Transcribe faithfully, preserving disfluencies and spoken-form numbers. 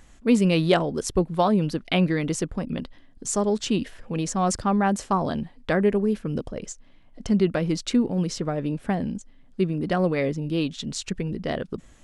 Raising a yell that spoke volumes of anger and disappointment, the subtle chief, when he saw his comrades fallen, darted away from the place, attended by his two only surviving friends, leaving the Delawares engaged in stripping the dead of the